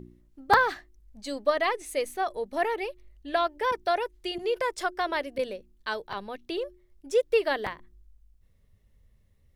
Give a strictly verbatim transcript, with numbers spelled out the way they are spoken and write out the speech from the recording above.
ବାଃ! ଯୁବରାଜ ଶେଷ ଓଭରରେ ଲଗାତର ତିନିଟା ଛକା ମାରିଦେଲେ ଆଉ ଆମ ଟିମ୍ ଜିତିଗଲା ।